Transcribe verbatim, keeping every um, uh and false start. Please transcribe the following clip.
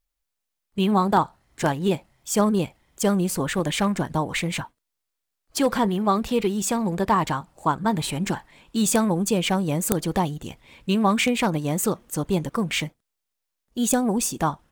冥王道：转业消孽，将你所受的伤转到我身上。就看冥王贴着异香龙的大掌缓慢地旋转，异香龙见伤颜色就淡一点，冥王身上的颜色则变得更深。异香龙喜道：